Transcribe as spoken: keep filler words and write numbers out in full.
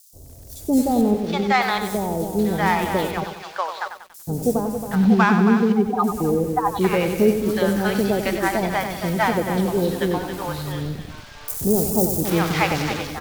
现在呢，现在呢，正在金融机构上，很酷吧？很酷吧？大学大学的科技跟他现在跟他现在现在的工作是没有太直接相关的。